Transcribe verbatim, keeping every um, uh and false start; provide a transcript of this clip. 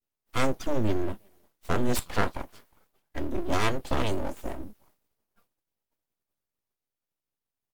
and Turin from his pocket and began playing with them.